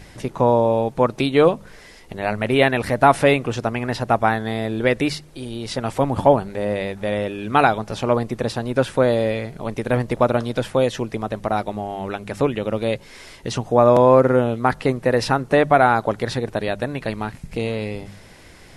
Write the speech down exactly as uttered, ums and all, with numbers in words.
Francisco Portillo, en el Almería, en el Getafe, incluso también en esa etapa en el Betis, y se nos fue muy joven de, del Málaga, con tan solo veintitrés añitos fue, o veintitrés, veinticuatro añitos fue su última temporada como blanquiazul. Yo creo que es un jugador más que interesante para cualquier secretaría técnica y más que